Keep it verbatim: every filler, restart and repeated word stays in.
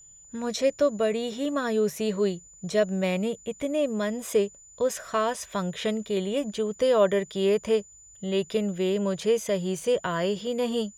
मुझे तो बड़ी ही मायूसी हुई जब मैंने इतने मन से उस ख़ास फंक्शन के लिए जूते ऑर्डर किए थे, लेकिन वे मुझे सही से आए ही नहीं।